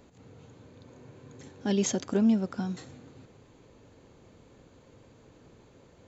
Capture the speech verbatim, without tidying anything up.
алиса открой мне вк